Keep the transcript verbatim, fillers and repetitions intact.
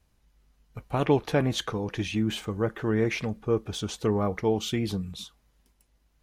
A paddle tennis court is used for recreational purposes throughout all seasons.